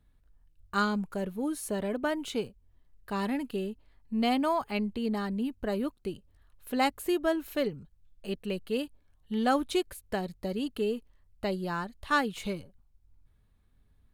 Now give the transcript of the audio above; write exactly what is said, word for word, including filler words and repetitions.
આમ કરવું સરળ બનશે, કારણ કે નેનોએન્ટેનાની પ્રયુક્તિ ફ્લેક્સિબલ ફિલ્મ એટલે કે લવચીક સ્તર તરીકે તૈયાર થાય છે.